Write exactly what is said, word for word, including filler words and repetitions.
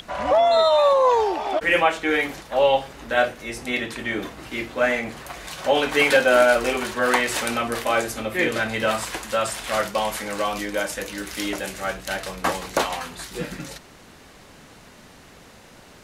Pretty much doing all that is needed to do. Keep playing. Only thing that a uh, little bit worries when number five is on the field and he does does start bouncing around, you guys set your feet and try to tackle him with arms. Yeah.